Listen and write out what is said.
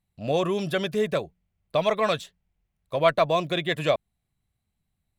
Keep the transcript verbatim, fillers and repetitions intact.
ମୋ' ରୁମ୍ ଯେମିତି ହେଇଥାଉ, ତମର କ'ଣ ଅଛି? କବାଟଟା ବନ୍ଦ କରିକି ଏଠୁ ଯାଅ ।